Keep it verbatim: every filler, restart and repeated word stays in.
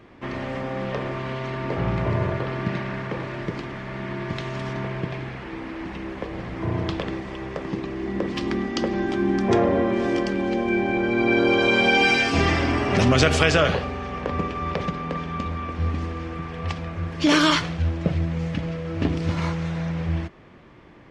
Mademoiselle Fraser. Lara.